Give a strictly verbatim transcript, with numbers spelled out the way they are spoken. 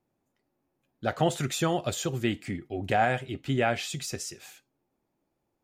La construction a survécu aux guerres et pillages successifs.